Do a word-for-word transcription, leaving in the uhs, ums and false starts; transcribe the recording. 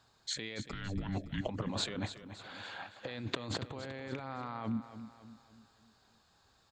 Sí, este, bueno, con promociones. Entonces, pues la